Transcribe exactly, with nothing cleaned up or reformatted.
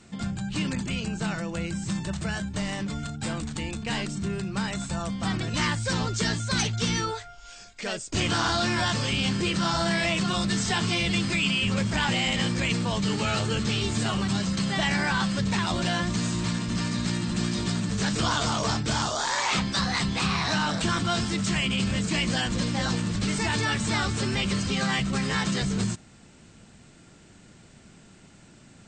Human beings are a waste of breath, and don't think I exclude myself. I'm an asshole just like you. Cause people are ugly and people are hateful, destructive and greedy. We're proud and ungrateful. The world would be so much better off without us. So swallow up the apple of hell. We're all compost and training, this trains us to fill. Distract ourselves to make us feel like we're not just